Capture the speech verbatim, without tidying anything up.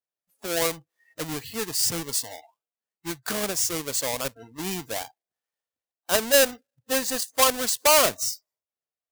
form, and you're here to save us all. You're going to save us all, and I believe that. And then there's this fun response.